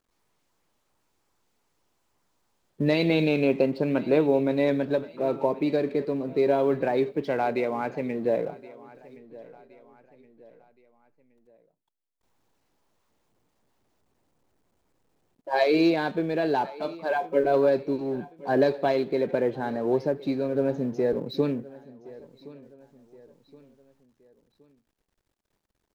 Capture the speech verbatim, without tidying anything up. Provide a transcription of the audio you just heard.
नहीं नहीं नहीं नहीं, टेंशन मत ले, वो मैंने मतलब कॉपी करके तुम तेरा वो ड्राइव पे चढ़ा दिया, वहां से मिल जाएगा। भाई यहाँ पे मेरा लैपटॉप खराब पड़ा हुआ है, तू अलग फाइल के लिए परेशान है, वो सब चीजों में तो मैं सिंसियर हूँ। सुन,